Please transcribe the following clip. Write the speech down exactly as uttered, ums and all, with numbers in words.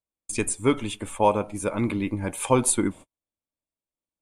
ist jetzt wirklich gefordert, diese Angelegenheit voll zu